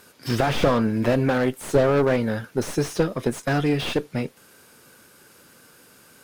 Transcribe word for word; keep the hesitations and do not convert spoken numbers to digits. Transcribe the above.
Vashon then married Sarah Rayner, the sister of his earlier shipmate.